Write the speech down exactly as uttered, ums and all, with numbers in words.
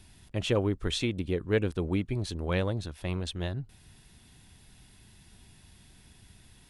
And shall we proceed to get rid of the weepings and wailings of famous men?